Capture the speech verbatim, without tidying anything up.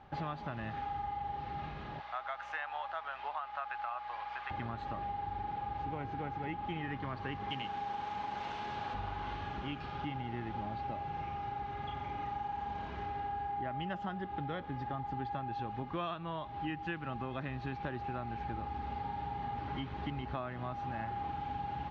しましたね。あ、学生も多分ご飯食べた後出てきました。すごいすごいすごい、一気に出てきました。一気に一気に出てきました。いや、みんなさんじゅっぷんどうやって時間潰したんでしょう。僕はあの YouTube の動画編集したりしてたんですけど、一気に変わりますね。